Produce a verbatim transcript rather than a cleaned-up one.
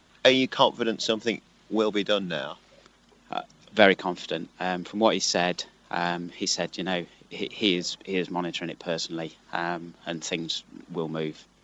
Are you confident something will be done now? Uh, very confident. Um, from what he said, um, he said, you know, he, he is he is monitoring it personally, um, and things will move.